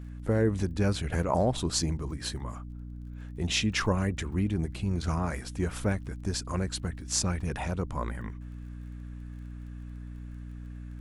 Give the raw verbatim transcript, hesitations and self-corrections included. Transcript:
Fairy of the Desert had also seen Bellissima, and she tried to read in the king's eyes the effect that this unexpected sight had had upon him.